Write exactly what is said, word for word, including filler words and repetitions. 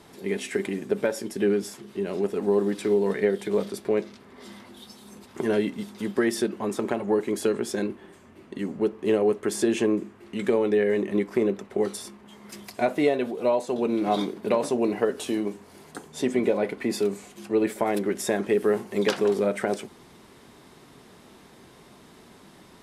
it gets tricky. The best thing to do is, you know, with a rotary tool or air tool at this point, you know, you, you brace it on some kind of working surface, and you with you know with precision, you go in there and, and you clean up the ports. At the end, it, it also wouldn't um, it also wouldn't hurt to see if you can get like a piece of really fine grit sandpaper and get those uh, transfer.